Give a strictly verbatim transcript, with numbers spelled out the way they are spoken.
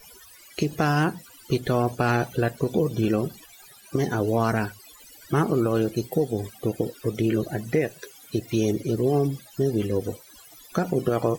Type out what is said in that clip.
ki par pi to pa latuk odilo me awora ma oloyo kikopo tuko odilo adek i piem i Rom me wi lobo ka odoko